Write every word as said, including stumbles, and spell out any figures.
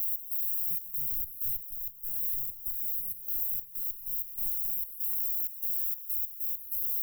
Este controvertido periodo en Italia resultó en el suicidio de varias figuras políticas.